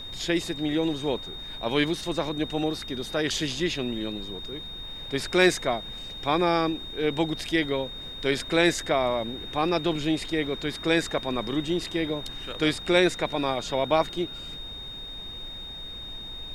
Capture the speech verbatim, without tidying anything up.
sześćset milionów złotych, a województwo zachodniopomorskie dostaje sześćdziesiąt milionów złotych. To jest klęska pana Boguckiego, to jest klęska pana Dobrzyńskiego, to jest klęska pana Brudzińskiego, to jest klęska pana Szałabawki.